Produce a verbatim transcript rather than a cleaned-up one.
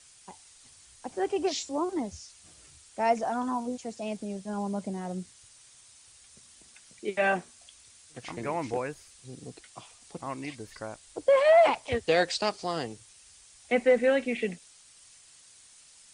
I, I feel like I get slowness. Guys, I don't know. We trust Anthony with no one looking at him. Yeah. Get I'm going, boys. Oh, I don't need this crap. What the heck? Derek, stop flying. Anthony, I feel like you should